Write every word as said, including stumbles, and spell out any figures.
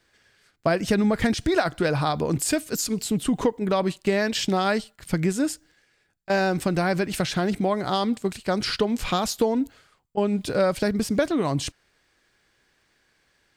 Weil ich ja nun mal kein Spiel aktuell habe. Und Civ ist zum, zum Zugucken, glaube ich, gähn, schnarch, vergiss es. Ähm, von daher werde ich wahrscheinlich morgen Abend wirklich ganz stumpf Hearthstone und äh, vielleicht ein bisschen Battlegrounds spielen.